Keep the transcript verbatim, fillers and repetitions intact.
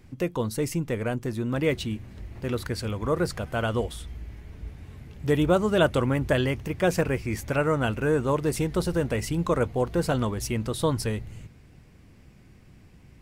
con seis integrantes de un mariachi, de los que se logró rescatar a dos. Derivado de la tormenta eléctrica se registraron alrededor de ciento setenta y cinco reportes al nueve once